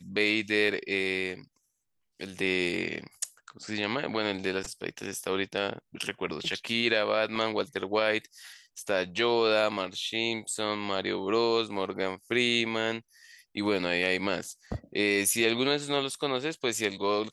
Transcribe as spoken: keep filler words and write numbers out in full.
Vader, eh, el de, ¿cómo se llama? Bueno, el de las espaditas está ahorita, recuerdo Shakira, Batman, Walter White, está Yoda, Marge Simpson, Mario Bros, Morgan Freeman, y bueno, ahí hay más. Eh, si alguno de esos no los conoces, pues si algo